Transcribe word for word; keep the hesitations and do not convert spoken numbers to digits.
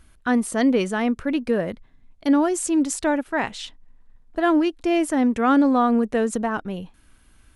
On Sundays I am pretty good, and always seem to start afresh, but on week days I am drawn along with those about me.